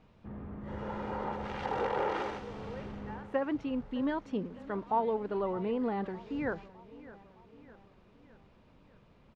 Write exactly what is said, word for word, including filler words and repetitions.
seventeen female teams from all over the Lower Mainland are here.